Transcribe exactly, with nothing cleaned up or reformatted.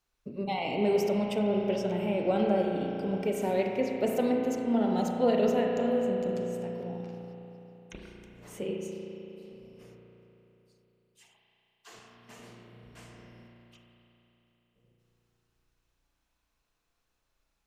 Me, me gustó mucho el personaje de Wanda y como que saber que supuestamente es como la más poderosa de todas, entonces está como... Sí, sí.